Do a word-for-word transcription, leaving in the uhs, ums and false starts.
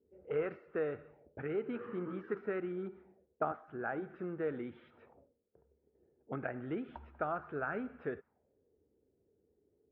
erste Predigt in dieser Serie, das leitende Licht. Und ein Licht, das leitet.